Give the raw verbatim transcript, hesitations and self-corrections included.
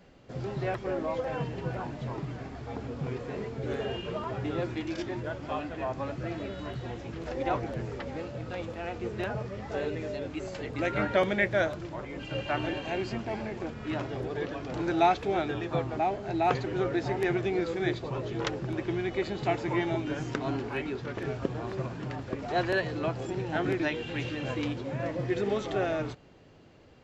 Been there for a long time. They have dedicated voluntary internet connecting. Without internet, even if the internet is there, uh, this, this like in Terminator. Terminator. Have you seen Terminator? Yeah. In the last one, now uh, last episode, basically everything is finished, and the communication starts again on this on radio. Yeah, there are lots of things like frequency. It's the most. Uh,